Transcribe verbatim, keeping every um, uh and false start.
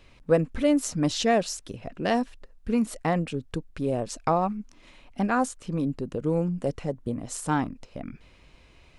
When Prince Meshchersky had left, Prince Andrew took Pierre's arm and asked him into the room that had been assigned him.